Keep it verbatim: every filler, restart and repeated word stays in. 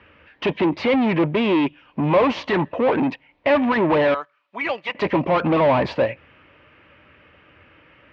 to continue to be most important everywhere, we don't get to compartmentalize things.